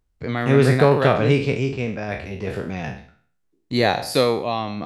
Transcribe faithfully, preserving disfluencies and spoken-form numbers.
Am I It was a remembering that go kart, but correctly? he came, he came back a different man. Yeah. So um,